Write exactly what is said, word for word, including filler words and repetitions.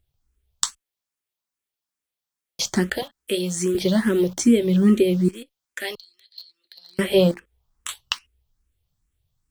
Kitaka eyezingira aha muti emirundi ebiri kandi eine akarimi kaayo aheeru.